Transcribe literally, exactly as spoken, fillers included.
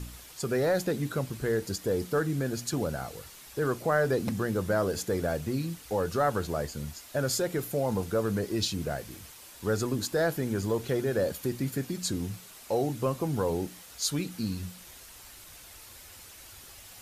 So they ask that you come prepared to stay thirty minutes to an hour. They require that you bring a valid state I D or a driver's license and a second form of government-issued I D. Resolute Staffing is located at fifty fifty-two Old Buncombe Road, Suite E,